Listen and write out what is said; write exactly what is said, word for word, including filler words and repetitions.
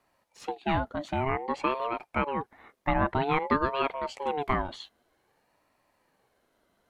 Siguió considerándose libertario, pero apoyando gobiernos limitados.